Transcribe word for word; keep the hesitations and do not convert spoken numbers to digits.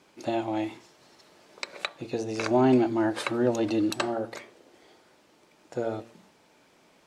that way, because these alignment marks really didn't work. The